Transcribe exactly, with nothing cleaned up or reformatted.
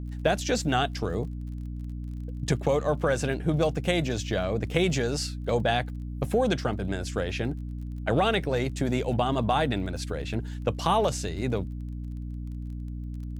That's just not true. To quote our president, who built the cages, Joe? The cages go back before the Trump administration, ironically, to the Obama-Biden administration. The policy, the